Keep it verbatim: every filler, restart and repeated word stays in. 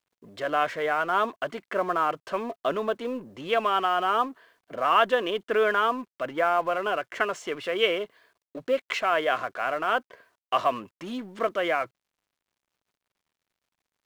जलाशयानाम् अतिक्रमणार्थम् अनुमतिं दीयमानानां राजनेतॄणां पर्यावरणरक्षणस्य विषये उपेक्षायाः कारणात् अहं तीव्रतया